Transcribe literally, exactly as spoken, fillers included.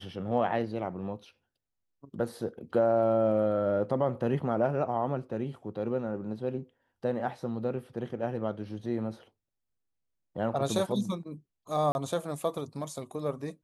مش عشان هو عايز يلعب الماتش. بس ك طبعا تاريخ مع الاهلي، لا هو عمل تاريخ، وتقريبا انا بالنسبه لي تاني احسن مدرب في تاريخ الاهلي بعد جوزيه مثلا. يعني انا انا كنت شايف بفضل. اصلا اه انا شايف ان فتره مارسيل كولر دي